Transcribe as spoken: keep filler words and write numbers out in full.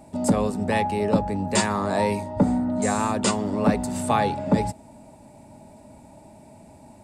Toes and back it up and down, ayy. Y'all don't like to fight, makes